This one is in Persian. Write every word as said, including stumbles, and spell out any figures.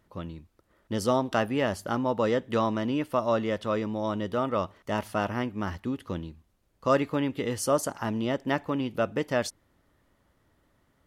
کنیم. نظام قوی است، اما باید دامنه فعالیت‌های معاندان را در فرهنگ محدود کنیم. کاری کنیم که احساس امنیت نکنید و بترسید.